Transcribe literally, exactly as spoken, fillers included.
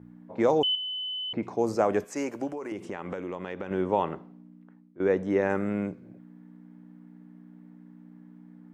aki ahhoz hozzá, hogy a cég buborékján belül, amelyben ő van, ő egy ilyen